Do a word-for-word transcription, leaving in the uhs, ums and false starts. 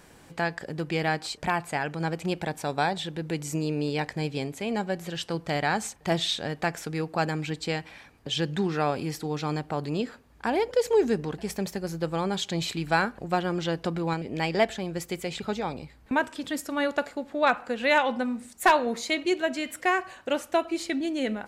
tak dobierać pracę albo nawet nie pracować, żeby być z nimi jak najwięcej. Nawet zresztą teraz też tak sobie układam życie, że dużo jest ułożone pod nich. Ale to jest mój wybór. Jestem z tego zadowolona, szczęśliwa. Uważam, że to była najlepsza inwestycja, jeśli chodzi o nich. Matki często mają taką pułapkę, że ja oddam całą siebie dla dziecka, roztopię się, mnie nie ma.